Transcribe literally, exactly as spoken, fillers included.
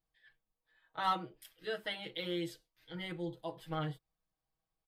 Um, the other thing is enabled optimized